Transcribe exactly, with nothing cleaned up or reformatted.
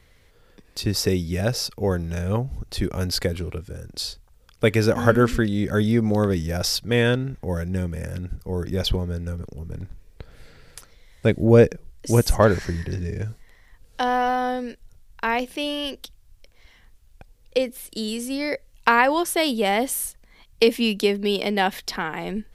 to say yes or no to unscheduled events? Like, is it harder um, for you? Are you more of a yes man or a no man, or yes woman, no woman? Like, what what's harder for you to do? Um, I think it's easier. I will say yes if you give me enough time.